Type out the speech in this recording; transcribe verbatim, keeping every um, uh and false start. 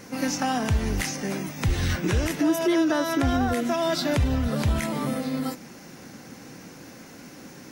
मुस्लिम बस में हिंदी।